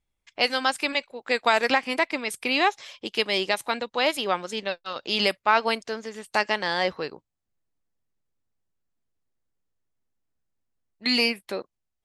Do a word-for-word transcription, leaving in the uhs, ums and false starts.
Es nomás que me cu- que cuadres la agenda, que me escribas y que me digas cuándo puedes y vamos y, no, y le pago entonces esta ganada de juego. Listo.